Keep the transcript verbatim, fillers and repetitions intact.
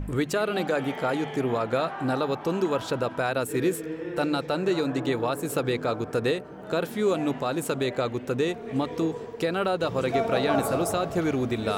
ವಿಚಾರಣೆಗಾಗಿ ಕಾಯುತ್ತಿರುವಾಗ ನಲವತ್ತೊಂದು ವರ್ಷದ ಪ್ಯಾರಾಸಿರಿಸ್ ತನ್ನ ತಂದೆಯೊಂದಿಗೆ ವಾಸಿಸಬೇಕಾಗುತ್ತದೆ, ಕರ್ಫ್ಯೂ ಅನ್ನು ಪಾಲಿಸಬೇಕಾಗುತ್ತದೆ ಮತ್ತು ಕೆನಡಾದ ಹೊರಗೆ ಪ್ರಯಾಣಿಸಲು ಸಾಧ್ಯವಿರುವುದಿಲ್ಲ.